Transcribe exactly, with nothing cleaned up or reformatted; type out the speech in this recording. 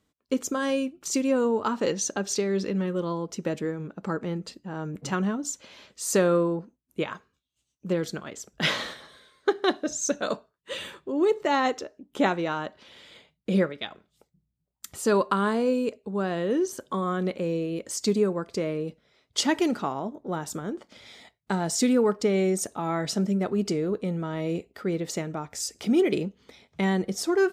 It's my studio office upstairs in my little two-bedroom apartment um, townhouse. So, yeah, there's noise. So, with that caveat, here we go. So, I was on a Studio Workday check-in call last month. Uh, Studio Workdays are something that we do in my Creative Sandbox community. And it's sort of